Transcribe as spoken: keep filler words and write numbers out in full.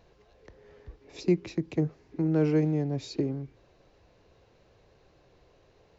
фиксики умножение на семь